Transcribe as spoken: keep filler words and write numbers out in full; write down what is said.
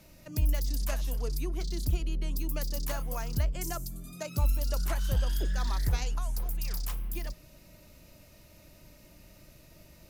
I mean that you special. If you hit this kitty, then you met the devil. I ain't letting up. They gon' feel the pressure. The fuck out my face. Get up.